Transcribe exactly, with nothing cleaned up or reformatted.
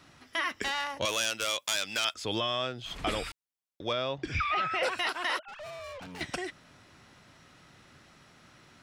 Orlando, I am not Solange. I don't well.